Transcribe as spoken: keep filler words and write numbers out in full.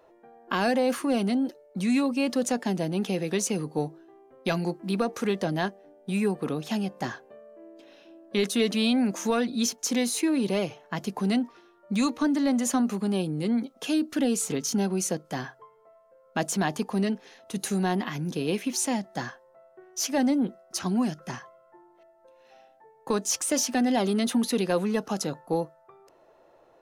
아흘해 후에는 뉴욕에 도착한다는 계획을 세우고 영국 리버풀을 떠나 뉴욕으로 향했다. 일주일 뒤인 구월 이십칠일 수요일에 아티코는 뉴펀들랜드 섬 부근에 있는 케이프 레이스를 지나고 있었다. 마침 아티코는 두툼한 안개에 휩싸였다. 시간은 정오였다. 곧 식사 시간을 알리는 종소리가 울려 퍼졌고